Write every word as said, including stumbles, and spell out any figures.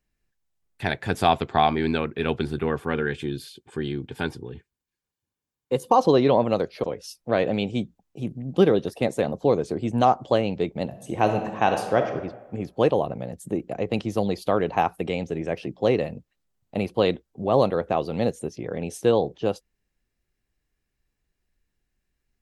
kind of cuts off the problem, even though it opens the door for other issues for you defensively. It's possible that you don't have another choice, right? I mean, he he literally just can't stay on the floor this year. He's not playing big minutes. He hasn't had a stretch where he's he's played a lot of minutes. The, I think he's only started half the games that he's actually played in, and he's played well under a thousand minutes this year, and he's still just